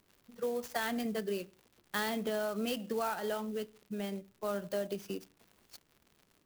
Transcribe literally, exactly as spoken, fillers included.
throw sand in the grave and uh, make dua along with men for the deceased.